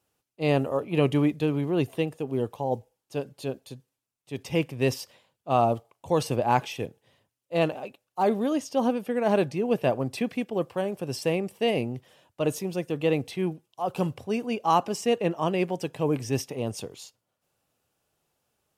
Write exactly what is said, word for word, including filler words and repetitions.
And, or, you know, do we do we really think that we are called to to to, to take this uh, course of action? And I, I really still haven't figured out how to deal with that. When two people are praying for the same thing, but it seems like they're getting two uh, completely opposite and unable to coexist answers.